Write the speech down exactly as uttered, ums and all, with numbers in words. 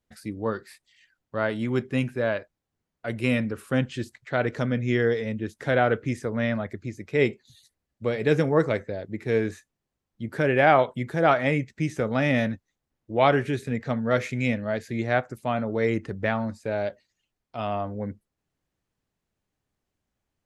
actually works, right? You would think that, again, the French just try to come in here and just cut out a piece of land like a piece of cake, but it doesn't work like that, because you cut it out, you cut out any piece of land, water's just going to come rushing in, right? So you have to find a way to balance that um, when